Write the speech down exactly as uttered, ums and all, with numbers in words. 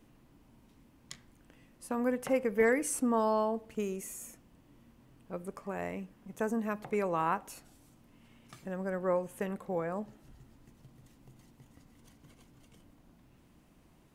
So I'm going to take a very small piece of the clay. It doesn't have to be a lot. And I'm going to roll a thin coil.